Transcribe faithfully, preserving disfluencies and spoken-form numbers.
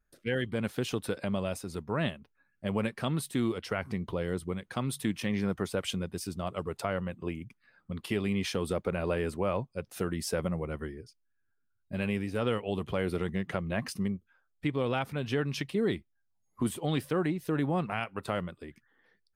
very beneficial to M L S as a brand. And when it comes to attracting players, when it comes to changing the perception that this is not a retirement league, when Chiellini shows up in L A as well at thirty-seven or whatever he is, and any of these other older players that are going to come next, I mean, people are laughing at Xherdan Shaqiri, who's only thirty, thirty-one, at retirement league.